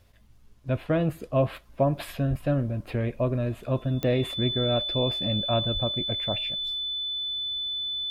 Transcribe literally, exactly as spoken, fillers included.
The Friends of Thompson Cemetery organizes open days, regular tours, and other public attractions.